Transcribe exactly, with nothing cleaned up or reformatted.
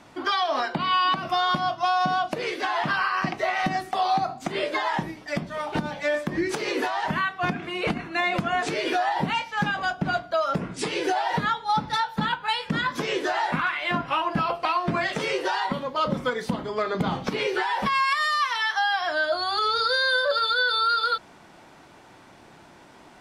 Going. I love love. She said I dance for. She said H R I S E. She said I for me. His name was Jesus. They thought I was the door. Jesus. I woke up, so I praised my Jesus. I am on the phone with Jesus. I'm about to study so I can learn about Jesus.